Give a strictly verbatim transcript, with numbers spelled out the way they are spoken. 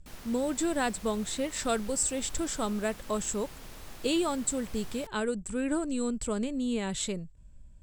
মৌর্য রাজবংশের সর্বশ্রেষ্ঠ সম্রাট অশোক এই অঞ্চলটিকে আরও দৃঢ় নিয়ন্ত্রণে নিয়ে আসেন।